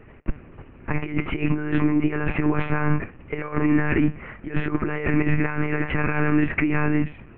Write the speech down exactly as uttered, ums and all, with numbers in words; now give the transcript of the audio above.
Aquell xic no desmentia la seua sang, era ordinari, i el seu plaer més gran era xerrar amb les criades.